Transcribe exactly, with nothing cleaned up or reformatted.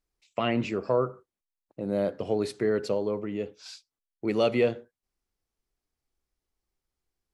finds your heart and that the Holy Spirit's all over you. We love you.